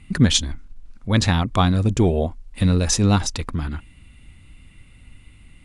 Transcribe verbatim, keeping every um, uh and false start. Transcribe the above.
The Commissioner went out by another door in a less elastic manner.